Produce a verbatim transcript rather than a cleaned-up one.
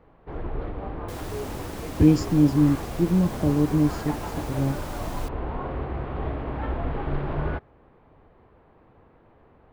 Песня из мультфильма «Холодное сердце два».